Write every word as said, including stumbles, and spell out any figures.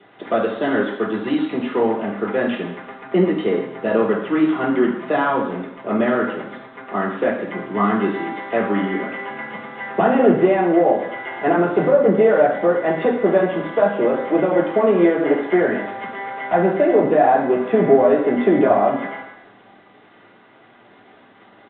by the Centers for Disease Control and Prevention indicate that over three hundred thousand Americans are infected with Lyme disease every year. My name is Dan Wolf, and I'm a suburban deer expert and tick prevention specialist with over twenty years of experience. As a single dad with two boys and two dogs,